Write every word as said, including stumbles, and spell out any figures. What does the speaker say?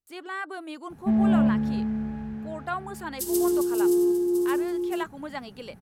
जेब्लाबो मेगनखौ बलआव लाखि। क'र्टआव मोसानायखौ बन्द खालाम आरो खेलाखौ मोजाङै गेले।